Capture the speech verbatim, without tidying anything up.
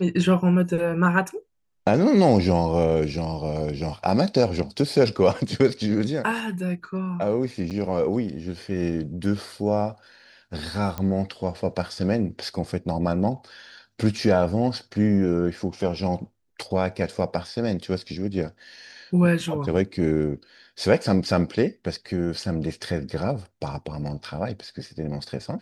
Mais genre en mode euh, marathon? Ah non, non, genre, euh, genre, euh, genre amateur, genre tout seul, quoi. Tu vois ce que je veux dire? Ah, d'accord. Ah oui, c'est genre, euh, oui, je fais deux fois, rarement trois fois par semaine, parce qu'en fait, normalement, plus tu avances, plus euh, il faut faire genre trois, quatre fois par semaine, tu vois ce que je veux dire? Ouais, je C'est vois. vrai que c'est vrai que ça me, ça me plaît parce que ça me déstresse grave par rapport à mon travail parce que c'est tellement stressant.